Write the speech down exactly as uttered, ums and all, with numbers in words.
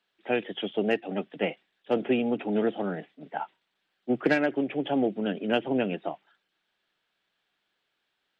이탈 제철소 내 병력들의 전투 임무 종료를 선언했습니다. 우크라이나 군 총참모부는 이날 성명에서